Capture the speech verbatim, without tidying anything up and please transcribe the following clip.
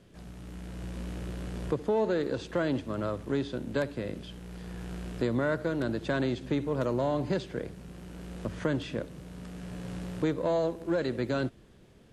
Before the estrangement of recent decades, the American and the Chinese people had a long history of friendship. We've already begun